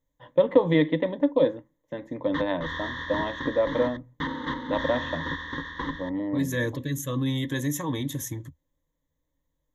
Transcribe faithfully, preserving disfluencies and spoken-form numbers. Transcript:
Pelo que eu vi aqui, tem muita coisa. cento e cinquenta reais, tá? Então acho que dá pra, dá pra achar. Vamos. Pois é, eu tô pensando em ir presencialmente, assim,